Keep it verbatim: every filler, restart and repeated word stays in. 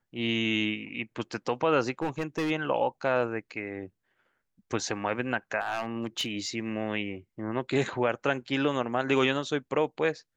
Y, y pues te topas así con gente bien loca de que pues se mueven acá muchísimo y, y uno quiere jugar tranquilo, normal. Digo, yo no soy pro, pues,